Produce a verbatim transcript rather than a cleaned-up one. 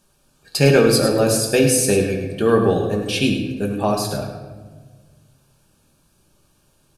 Potatoes are less space-saving, durable, and cheap than pasta.